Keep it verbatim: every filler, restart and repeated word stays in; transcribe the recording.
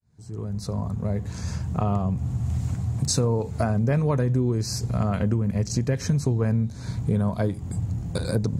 zero and so on, right? Um, so and then what I do is uh, I do an edge detection. So when you know I at the